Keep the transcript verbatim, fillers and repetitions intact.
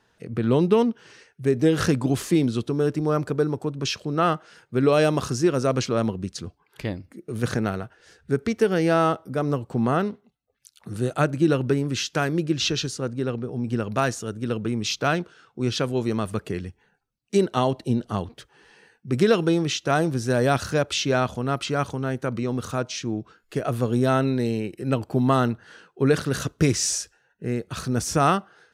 בלונדון, ודרך אגרופים, זאת אומרת, אם הוא היה מקבל מכות בשכונה, ולא היה מחזיר, אז אבא שלו היה מרביץ לו. כן. וכן הלאה. ופיטר היה גם נרקומן, ועד גיל ארבעים ושתיים, מגיל שש עשרה עד גיל ארבעים, או מגיל ארבע עשרה עד גיל ארבעים ושתיים, הוא ישב רוב ימיו בכלא. In out, in out. בגיל ארבעים ושתיים, וזה היה אחרי הפשיעה האחרונה, הפשיעה האחרונה הייתה ביום אחד שהוא כעבריין נרקומן, הולך לחפש הכנסה,